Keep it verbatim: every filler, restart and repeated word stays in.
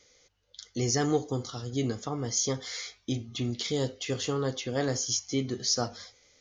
Les amours contrariés d'un pharmacien et d'une créature surnaturelle assistée de sa